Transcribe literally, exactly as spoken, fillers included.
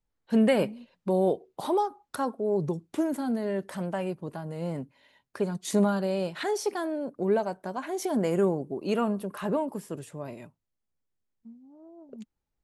근데 음. 뭐 험악하고 높은 산을 간다기보다는 그냥 주말에 한 시간 올라갔다가 한 시간 내려오고 이런 좀 가벼운 코스로 좋아해요. 음.